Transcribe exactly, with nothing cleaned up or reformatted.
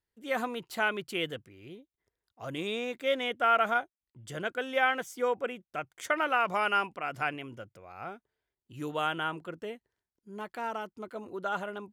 इति अहम् इच्छामि चेदपि अनेके नेतारः जनकल्याणस्योपरि तत्क्षणलाभानां प्राधान्यं दत्त्वा युवानां कृते नकारात्मकम् उदाहरणं